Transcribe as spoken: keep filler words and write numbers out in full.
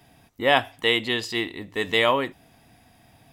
Yeah, they just it, it, they always